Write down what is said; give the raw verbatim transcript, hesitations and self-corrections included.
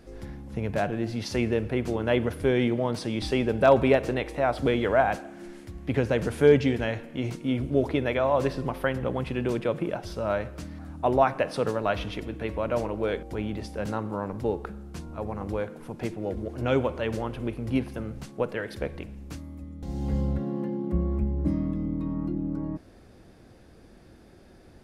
The thing about it is you see them people when they refer you on, so you see them, they'll be at the next house where you're at because they've referred you, and they, you, you walk in, they go, oh, this is my friend, I want you to do a job here. So I like that sort of relationship with people. I don't want to work where you're just a number on a book. I want to work for people who know what they want and we can give them what they're expecting.